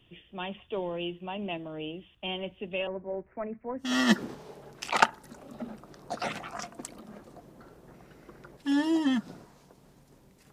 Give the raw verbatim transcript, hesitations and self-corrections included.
my stories, my memories, and it's available twenty-four seven.